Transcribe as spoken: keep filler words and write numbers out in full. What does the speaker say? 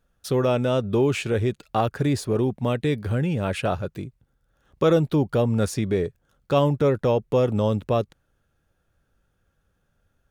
રસોડાના દોષરહિત આખરી સ્વરૂપ માટે ઘણી આશા હતી, પરંતુ કમનસીબે, કાઉન્ટરટૉપ પર નોંધપાત્ર